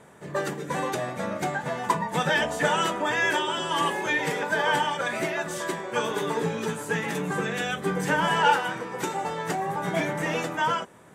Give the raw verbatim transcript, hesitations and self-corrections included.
Well, that job went off without a hitch, no loose ends left to tie. You did not